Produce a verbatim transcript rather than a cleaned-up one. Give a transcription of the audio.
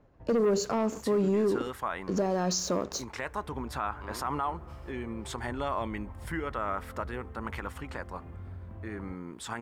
It was all for you that I sought. En klatredokumentar af samme navn, øhm, som handler om en fyr, der, der er det, der man kalder friklatrer. Øhm, så han